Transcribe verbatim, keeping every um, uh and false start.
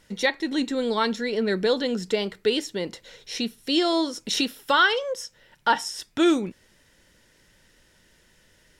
dejectedly doing laundry in their building's dank basement, she feels, she finds a spoon.